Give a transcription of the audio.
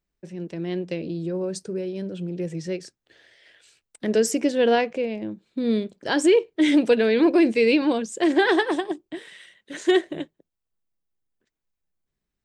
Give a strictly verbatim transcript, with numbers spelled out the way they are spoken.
recientemente y yo estuve allí en dos mil dieciséis. Entonces sí que es verdad que... mm, ¿Ah, sí? Pues lo mismo coincidimos.